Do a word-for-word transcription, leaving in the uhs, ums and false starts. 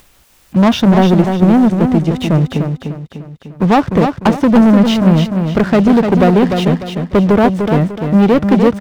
Маше нравились смены с этой девчонкой. Вахты, особенно ночные, проходили куда легче, под дурацкие, нередко детские